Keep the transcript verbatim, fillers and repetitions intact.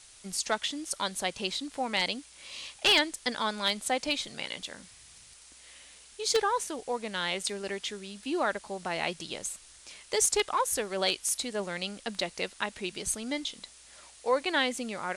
instructions on citation formatting, and an online citation manager. You should also organize your literature review article by ideas. This tip also relates to the learning objective I previously mentioned. Organizing your article